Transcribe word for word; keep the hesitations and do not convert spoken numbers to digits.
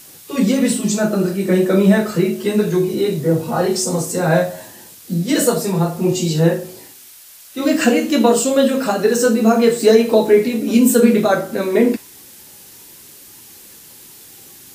तो ये भी सूचना तंत्र की कहीं कमी है। खरीद केंद्र जो कि एक व्यवहारिक समस्या है, ये सबसे महत्वपूर्ण चीज है, क्योंकि खरीद के वर्षों में जो खाद्य रसद विभाग, एफसीआई, कोऑपरेटिव, इन सभी डिपार्टमेंट